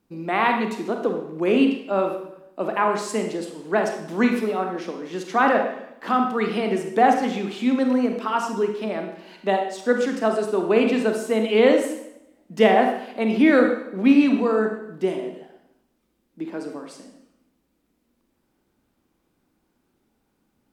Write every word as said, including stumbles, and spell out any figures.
magnitude, let the weight of, of our sin just rest briefly on your shoulders. Just try to comprehend as best as you humanly and possibly can that Scripture tells us the wages of sin is death, and here we were dead because of our sin.